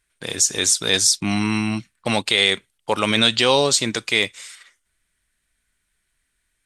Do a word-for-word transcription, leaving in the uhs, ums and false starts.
Es, es, es mm, como que, por lo menos yo siento que